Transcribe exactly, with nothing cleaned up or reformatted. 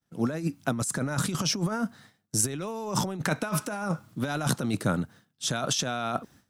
אולי המסקנה הכי חשובה, זה לא, איך אומרים, כתבת והלכת מכאן. שה... שה...